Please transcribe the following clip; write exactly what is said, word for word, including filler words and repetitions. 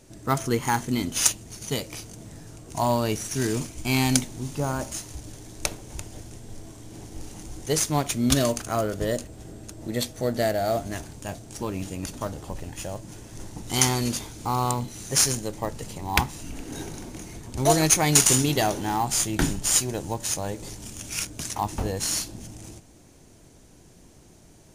roughly half an inch thick all the way through, and we got this much milk out of it. We just poured that out, and that, that floating thing is part of the coconut shell. And um, this is the part that came off. And we're going to try and get the meat out now so you can see what it looks like off this.